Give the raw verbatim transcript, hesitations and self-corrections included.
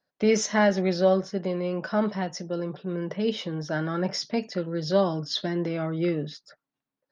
This has resulted in incompatible implementations and unexpected results when they are used.